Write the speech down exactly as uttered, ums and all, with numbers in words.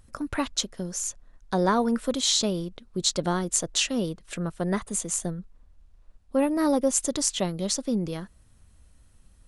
Comprachicos, allowing for the shade which divides a trade from a fanaticism, were analogous to the Stranglers of India.